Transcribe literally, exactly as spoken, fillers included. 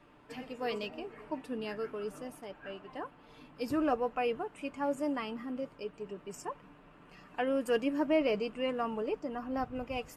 থাকিব এনেকে খুব ধুনিয়াকৈ কৰিছে সাইড পাইকিটা এজোৰ লব পাৰিব three thousand nine hundred eighty rupees আৰু যদি ভাবে ৰেডি টুৱে লম বুলি তেনহলে আপোনালোকে